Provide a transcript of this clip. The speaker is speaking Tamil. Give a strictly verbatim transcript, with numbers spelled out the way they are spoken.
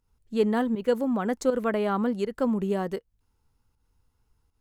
என்னால் மிகவும் மனச்சோர்வடையாமல் இருக்க முடியாது